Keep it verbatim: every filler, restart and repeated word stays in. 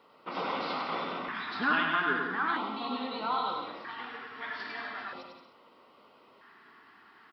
Nine hundred. Nine hundred dollars.